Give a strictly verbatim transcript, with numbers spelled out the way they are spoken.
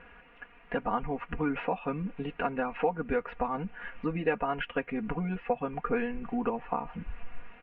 Der Bahnhof Brühl-Vochem liegt an der Vorgebirgsbahn sowie der Bahnstrecke Brühl-Vochem–Köln-Godorf Hafen.